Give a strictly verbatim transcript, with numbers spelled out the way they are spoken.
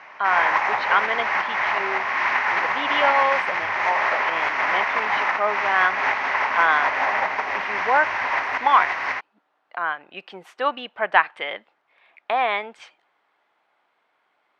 um, which I'm going to teach you in the videos and then also in the mentorship program. Um, if you work smart, um, you can still be productive and